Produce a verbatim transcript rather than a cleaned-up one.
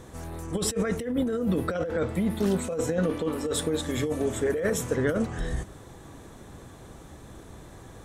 você vai terminando cada capítulo, fazendo todas as coisas que o jogo oferece, tá ligado?